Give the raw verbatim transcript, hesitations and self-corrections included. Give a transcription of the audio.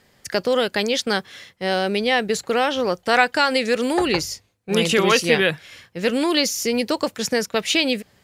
которая, конечно, меня обескуражила. Тараканы вернулись. Ничего себе. Вернулись не только в Красноярск, вообще они